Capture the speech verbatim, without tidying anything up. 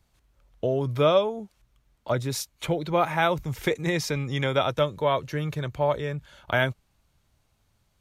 although I just talked about health and fitness and, you know, that I don't go out drinking and partying, I am